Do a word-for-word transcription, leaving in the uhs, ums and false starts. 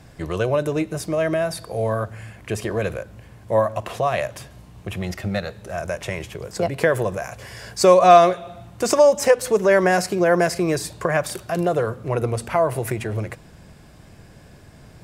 You really want to delete this familiar mask, or just get rid of it, or apply it, which means commit it, uh, that change to it. So yep. be careful of that. So uh, just a little tips with layer masking. Layer masking is perhaps another one of the most powerful features when it comes